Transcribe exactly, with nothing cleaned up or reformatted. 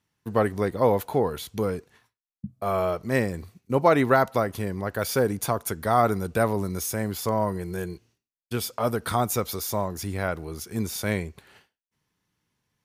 everybody can be like, oh, of course. But uh, man, nobody rapped like him. Like I said, he talked to God and the devil in the same song, and then just other concepts of songs he had was insane.